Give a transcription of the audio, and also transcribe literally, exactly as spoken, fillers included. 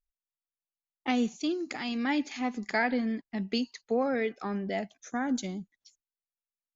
I think I might have gotten a bit bored on that project.